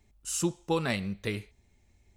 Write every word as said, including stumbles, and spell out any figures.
Supponente.